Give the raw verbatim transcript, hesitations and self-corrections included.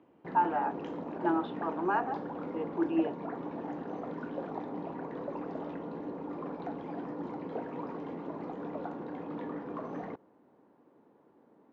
a la transformada de Fourier.